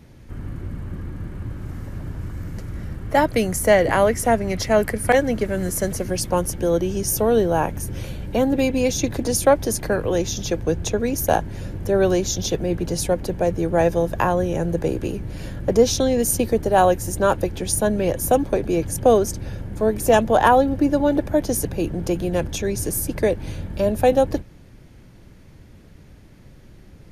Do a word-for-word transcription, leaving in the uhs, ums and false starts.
That being said, Alex having a child could finally give him the sense of responsibility he sorely lacks, and the baby issue could disrupt his current relationship with Teresa. Their relationship may be disrupted by the arrival of Allie and the baby. Additionally, the secret that Alex is not Victor's son may at some point be exposed. For example, Allie will be the one to participate in digging up Teresa's secret and find out the